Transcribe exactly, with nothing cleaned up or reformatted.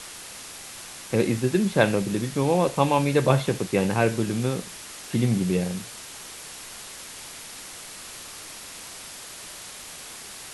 E, izledin mi Çernobil'i bilmiyorum ama tamamıyla başyapıt yani her bölümü film gibi yani.